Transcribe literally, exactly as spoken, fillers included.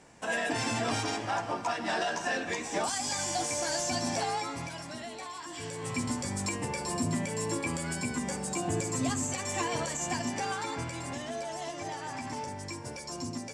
Acompáñala al servicio. Bailando salsa con Carmela. Ya se acaba esta